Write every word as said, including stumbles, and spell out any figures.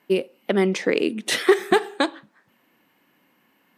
am intrigued.